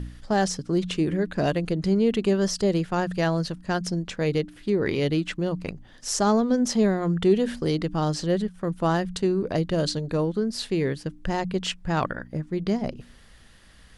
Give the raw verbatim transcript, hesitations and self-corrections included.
placidly chewed her cud and continued to give a steady five gallons of concentrated fury at each milking. Solomon's harem dutifully deposited from five to a dozen golden spheres of packaged powder every day.